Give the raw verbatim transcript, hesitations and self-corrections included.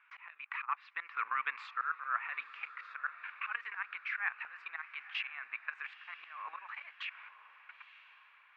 Heavy topspin to the Ruben serve or a heavy kick serve. How does it not get trapped? How does he not get jammed? Because there's, you know, a little hitch.